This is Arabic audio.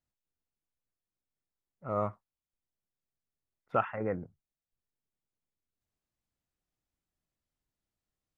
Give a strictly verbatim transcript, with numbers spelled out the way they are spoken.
اه، صح جدا.